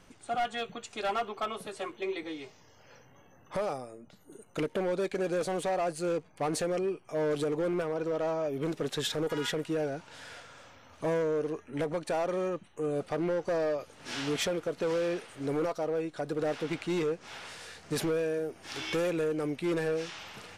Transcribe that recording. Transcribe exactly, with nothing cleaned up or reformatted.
Sir, आज कुछ किराना दुकानों से सैंपलिंग ली गई है। हाँ, कलेक्टर महोदय के निर्देशानुसार आज पानसेमल और जलगोन में हमारे द्वारा विभिन्न प्रतिष्ठानों का निरीक्षण किया गया और लगभग चार फर्मों का निरीक्षण करते हुए नमूना कार्रवाई खाद्य पदार्थों की की है, जिसमें तेल है, नमकीन है,